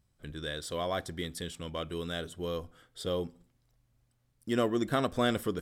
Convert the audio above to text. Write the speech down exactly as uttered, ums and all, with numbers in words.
and do that. So I like to be intentional about doing that as well. So, you know, really kind of planning for the